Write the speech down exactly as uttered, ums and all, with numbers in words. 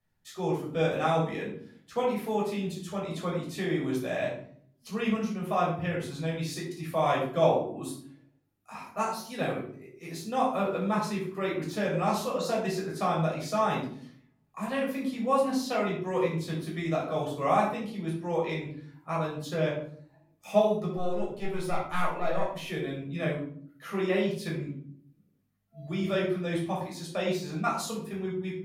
scored for Burton Albion. twenty fourteen to twenty twenty-two he was there, three hundred five appearances and only sixty-five goals. That's, you know, it's not a, a massive great return. And I sort of said this at the time that he signed. I don't think he was necessarily brought in to, to be that goal scorer. I think he was brought in, Alan, to hold the ball up, give us that outlet option and, you know, create and weave open those pockets of spaces. And that's something we, we've